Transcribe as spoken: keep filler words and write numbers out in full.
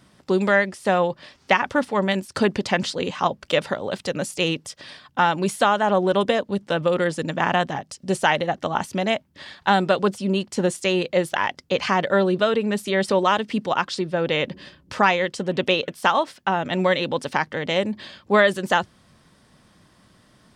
Bloomberg. So that performance could potentially help give her a lift in the state. Um, we saw that a little bit with the voters in Nevada that decided at the last minute. Um, but what's unique to the state is that it had early voting this year. So a lot of people actually voted prior to the debate itself um, and weren't able to factor it in. Whereas in South